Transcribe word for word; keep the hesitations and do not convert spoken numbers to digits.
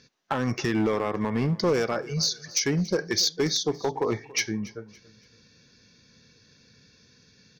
Anche il loro armamento era insufficiente e spesso poco efficiente.